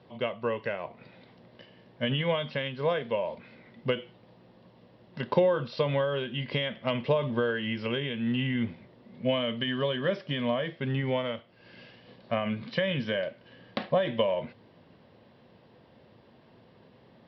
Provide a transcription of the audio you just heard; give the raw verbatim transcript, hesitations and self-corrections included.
got broke out and you want to change the light bulb, but the cord's somewhere that you can't unplug very easily, and you want to be really risky in life and you want to um, change that light bulb.